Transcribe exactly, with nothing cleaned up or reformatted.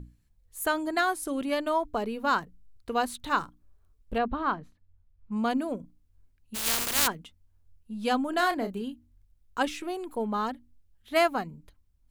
સંજ્ઞા સૂર્યનો પરિવાર ત્વષ્ટા, પ્રભાસ, મનુ, યમરાજ, યમુના નદી, અશ્વિનકુમાર, રેવંત.